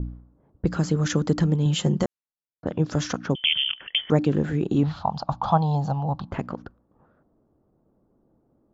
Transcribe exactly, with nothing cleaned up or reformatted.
because it will show determination that the infrastructural regulatory forms of cronyism will be tackled.